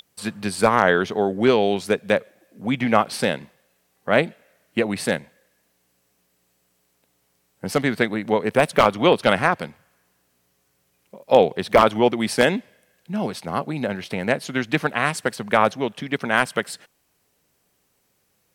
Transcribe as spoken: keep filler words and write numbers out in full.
desires or wills that, that we do not sin, right? Yet we sin. And some people think, well, if that's God's will, it's going to happen. Oh, it's God's will that we sin? No, it's not. We understand that. So there's different aspects of God's will, two different aspects